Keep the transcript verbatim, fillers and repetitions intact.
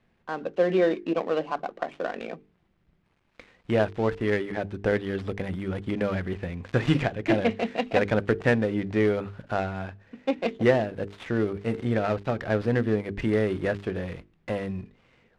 Um, but third year, you don't really have that pressure on you. Yeah, fourth year, you have the third years looking at you like you know everything, so you gotta kind of gotta kind of pretend that you do. Uh, yeah, that's true. It, you know, I was talking, I was interviewing a P A yesterday, and